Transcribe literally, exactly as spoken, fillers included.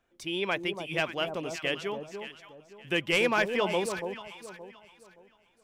team I think that you have left on the schedule. The game I feel most